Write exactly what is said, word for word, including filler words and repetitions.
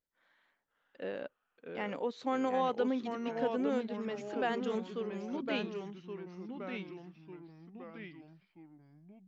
Ee, Yani o sonra o Yani o adamın gidip sonra bir o kadını adamın gidip bir öldürmesi bence kadını onun öldürmesi sorumluluğu bence değil. onun sorumluluğu değil.